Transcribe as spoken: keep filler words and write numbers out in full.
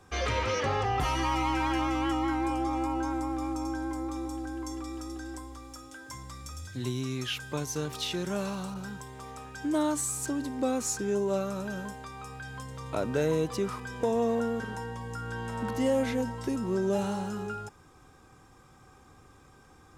Лишь позавчера нас судьба свела, а до этих пор где же ты была?